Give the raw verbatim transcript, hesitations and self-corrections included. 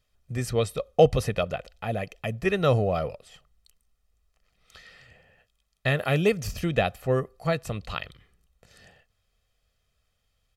This was the opposite of that. I like I didn't know who I was. And I lived through that for quite some time.